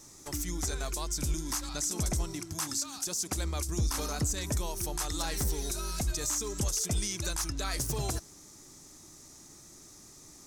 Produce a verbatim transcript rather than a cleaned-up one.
Confused and about to lose, that's so I can't the booze just to clear my bruise. But I thank God for my life, oh. There's so much to live than to die for.